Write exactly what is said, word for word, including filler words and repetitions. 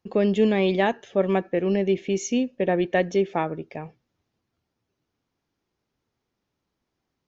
Conjunt aïllat format per un edifici per habitatge i fàbrica.